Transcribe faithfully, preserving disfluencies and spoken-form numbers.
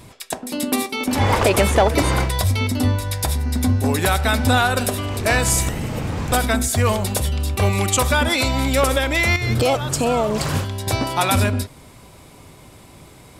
Taking selfies. Voy a cantar esta canción con mucho cariño de mí. Get tanned. A la rep